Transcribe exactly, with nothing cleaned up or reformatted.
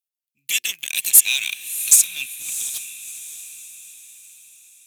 Gadar da aka tsara a saman kogi.